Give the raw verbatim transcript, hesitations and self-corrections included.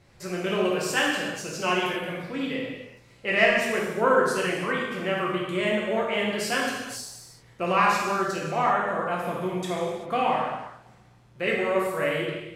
It's in the middle of a sentence that's not even completed. It ends with words that in Greek can never begin or end a sentence. The last words in Mark are ephebunto gar. They were afraid